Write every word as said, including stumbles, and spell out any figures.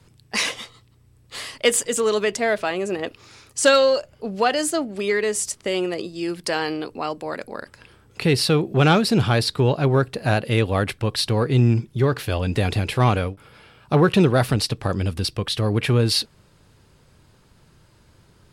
it's it's a little bit terrifying, isn't it? So what is the weirdest thing that you've done while bored at work? Okay, so when I was in high school, I worked at a large bookstore in Yorkville in downtown Toronto. I worked in the reference department of this bookstore, which was